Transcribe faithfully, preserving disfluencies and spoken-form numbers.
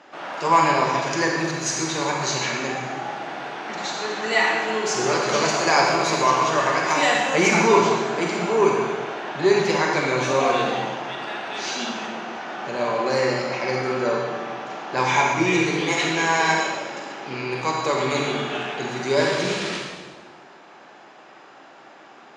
طبعا انا لو حطيت لك في الديسكربشن محدش هيحملها. دلوقتي خلاص طلع ألفين وسبعتاشر وحاجات هيجيب جول هيجيب جول بلنتي حكم يا صاحبي. لا والله حاجات جامده قوي. لو حابين ان احنا نكتر من الفيديوهات دي